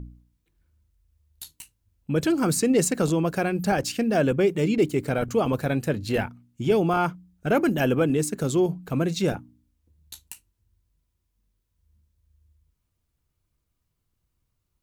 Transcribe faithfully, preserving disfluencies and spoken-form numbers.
Mutum hamsin ne suka zo makaranta a cikin ɗalibai ɗari da ke karatu a makarantar jiya. Yau ma rabin ɗaliban ne suka zo kamar jiya.